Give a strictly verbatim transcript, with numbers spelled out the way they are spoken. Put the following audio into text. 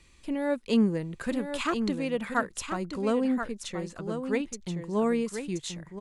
Commissioner of England could have captivated hearts by glowing pictures of a great and glorious future.